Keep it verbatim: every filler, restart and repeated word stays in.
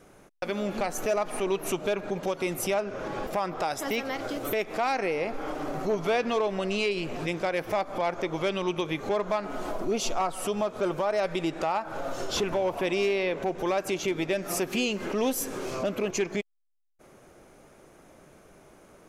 Avem un castel absolut superb cu un potențial fantastic pe care Guvernul României, din care fac parte, Guvernul Ludovic Orban, își asumă că îl va reabilita și îl va oferi populației și, evident, să fie inclus într-un circuit.